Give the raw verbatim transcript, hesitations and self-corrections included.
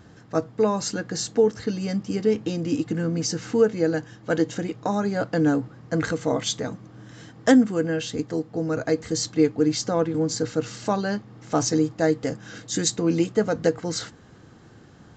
wat plaaslike sportgeleenthede en die ekonomiese voordele wat dit vir die area inhou in gevaar stel. Inwoners het hul kommer uitgespreek oor die stadion se vervalle fasiliteite, soos toilette wat dikwels